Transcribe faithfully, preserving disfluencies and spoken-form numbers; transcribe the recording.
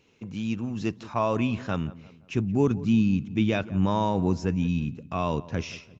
دیروز تاریخم که بردید به یغما و زدید آتش.